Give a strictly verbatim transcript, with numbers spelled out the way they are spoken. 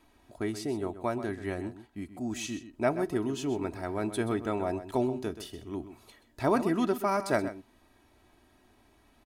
回线有关的人与故事。南回铁路是我们台湾最后一段完工的铁路。台湾铁路的发展